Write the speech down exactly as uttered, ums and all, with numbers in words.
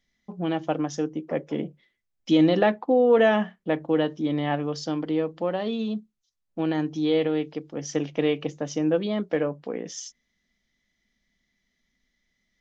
una farmacéutica que tiene la cura, la cura tiene algo sombrío por ahí, un antihéroe que pues él cree que está haciendo bien, pero pues